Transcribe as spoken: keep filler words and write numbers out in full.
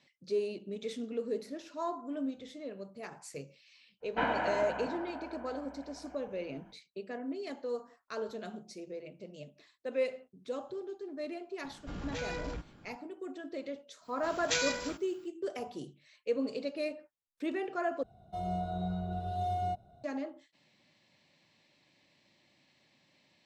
যে মিউটেশনগুলো হয়েছিল সবগুলো মিউটেশন এর মধ্যে আছে এবং এই জন্য এটাকে বলা হচ্ছে এটা সুপার ভ্যারিয়েন্ট। এই কারণেই এত আলোচনা হচ্ছে এই ভ্যারিয়েন্টটা নিয়ে। তবে যত নতুন ভ্যারিয়েন্টই আসুক না কেন এখনো পর্যন্ত এটা ছড়াবার পদ্ধতি কিন্তু একই এবং এটাকে প্রিভেন্ট করার জানেন